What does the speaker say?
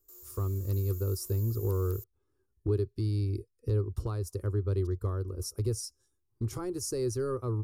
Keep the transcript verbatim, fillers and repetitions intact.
from any of those things, or would it be, it applies to everybody regardless? I guess I'm trying to say, is there a